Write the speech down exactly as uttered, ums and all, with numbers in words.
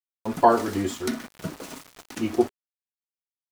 one part reducer, equal